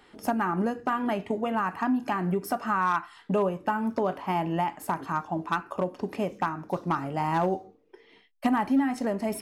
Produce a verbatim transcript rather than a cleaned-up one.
สนามเลือกตั้งในทุกเวลาถ้ามีการยุบสภาโดยตั้งตัวแทนและสาขาของพรรคครบทุกเขตตามกฎหมายแล้วขณะที่นายเฉลิมชัย